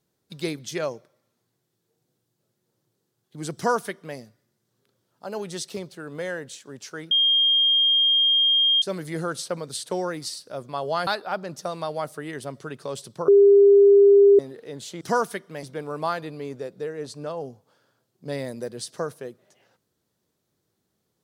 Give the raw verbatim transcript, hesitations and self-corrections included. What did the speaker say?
He gave Job. He was a perfect man. I know we just came through a marriage retreat. Some of you heard some of the stories of my wife. I, I've been telling my wife for years I'm pretty close to perfect. And, and she's perfect man. She's been reminding me that there is no man that is perfect.